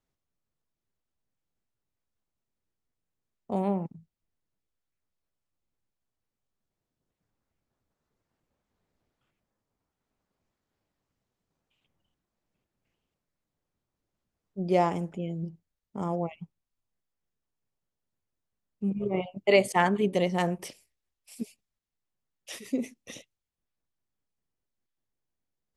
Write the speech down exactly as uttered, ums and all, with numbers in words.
Oh, ya entiendo. Ah, bueno. Bueno, interesante, interesante.